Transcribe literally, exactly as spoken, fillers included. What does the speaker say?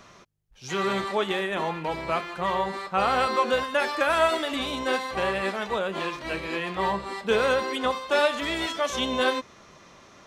Je croyais en m'embarquant à bord de la Carmeline faire un voyage d'agrément depuis Nantes jusqu'en Chine.